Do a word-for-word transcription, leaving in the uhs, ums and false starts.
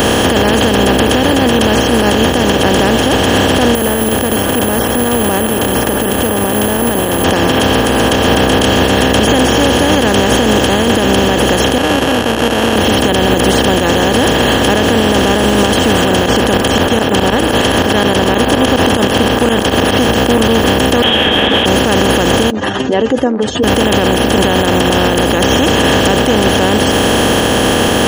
Karazana nampiakarana ny masonarita ny an-danitra tamin'ny alalan'ny karikity masina omaly misy katolika romanina maneran-tany. Isan'ny sehatra raha miasan'ny Inde amin'ny Madagasikara fanampiakarana ny fifidianana madio sy mangarara araka ny nambaran'ny mahasovoana masika amintsika omaly raha nanamarika ny fafito amby fitopolo tao fahalovan'ny tena miaraka tamin'ireo soratena avy amin'ny fitondrana malagasy teny Ivaly.